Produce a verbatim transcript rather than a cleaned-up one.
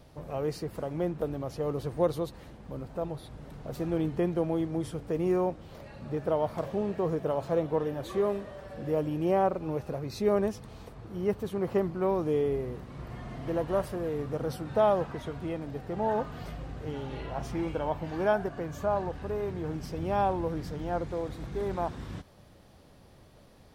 A veces fragmentan demasiado los esfuerzos. Bueno, estamos haciendo un intento muy, muy sostenido de trabajar juntos, de trabajar en coordinación, de alinear nuestras visiones, y este es un ejemplo de, de la clase de, de resultados que se obtienen de este modo. Eh, ha sido un trabajo muy grande pensar los premios, diseñarlos, diseñar todo el sistema.